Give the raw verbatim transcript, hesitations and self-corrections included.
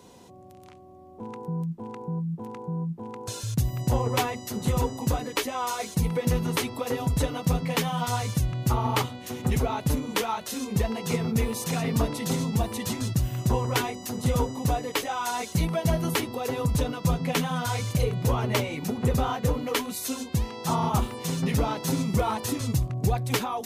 Alright, njoo kubada tight, nipendeza siku leo mchana paka night. Ah, ni ratu ratu, ndana game me sky macho juu macho juu. Alright, njoo kubada tight, nipendeza siku leo mchana paka night. Hey bwana, muda bado unaruhusu. Ah, ni ratu ratu, watu hao